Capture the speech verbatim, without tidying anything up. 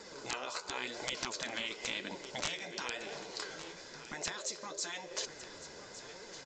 Nachteil mit auf den Weg geben. Im Gegenteil, wenn sechzig Prozent